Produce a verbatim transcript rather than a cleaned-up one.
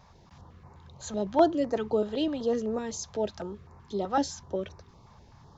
В свободное дорогое время я занимаюсь спортом. Для вас спорт.